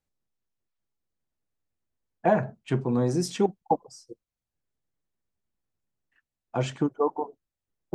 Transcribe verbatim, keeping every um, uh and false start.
É, tipo, não existiu como assim. Acho que o jogo.